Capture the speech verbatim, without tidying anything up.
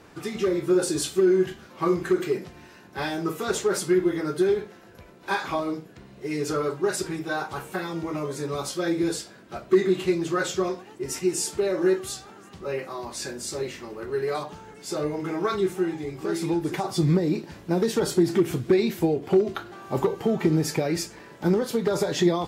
D J versus food, home cooking. And the first recipe we're going to do at home is a recipe that I found when I was in Las Vegas at B B King's restaurant. It's his spare ribs. They are sensational, they really are. So I'm going to run you through the ingredients. First of all, the cuts of meat. Now this recipe is good for beef or pork. I've got pork in this case, and the recipe does actually ask